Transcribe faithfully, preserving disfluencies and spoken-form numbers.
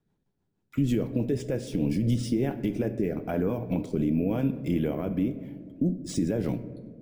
Plusieurs contestations judiciaires éclatèrent alors entre les moines et leur abbé ou ses agents.